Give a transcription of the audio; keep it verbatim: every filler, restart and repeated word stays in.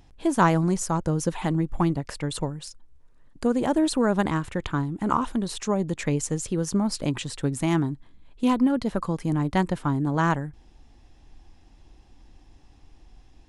His eye only sought those of Henry Poindexter's horse. Though the others were of an after time and often destroyed the traces he was most anxious to examine, he had no difficulty in identifying the latter.